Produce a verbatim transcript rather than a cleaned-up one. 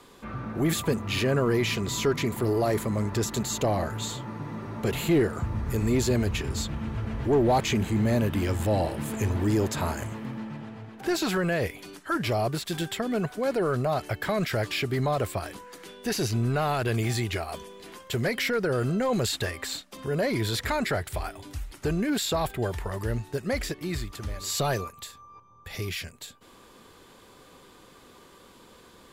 We've spent generations searching for life among distant stars. But here, in these images, we're watching humanity evolve in real time. This is Renee. Her job is to determine whether or not a contract should be modified. This is not an easy job. To make sure there are no mistakes, Renee uses Contract File, the new software program that makes it easy to manage. Silent, patient.